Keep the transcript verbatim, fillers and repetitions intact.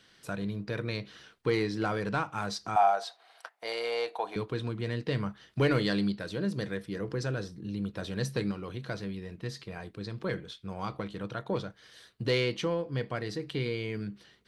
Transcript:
estar en internet, pues la verdad has, has eh, cogido pues muy bien el tema. Bueno, y a limitaciones me refiero pues a las limitaciones tecnológicas evidentes que hay pues en pueblos, no a cualquier otra cosa. De hecho, me parece que